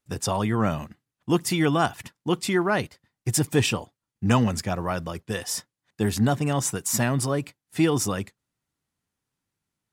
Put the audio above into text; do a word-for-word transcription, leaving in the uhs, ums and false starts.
that's all your own. Look to your left. Look to your right. It's official. No one's got a ride like this. There's nothing else that sounds like, feels like,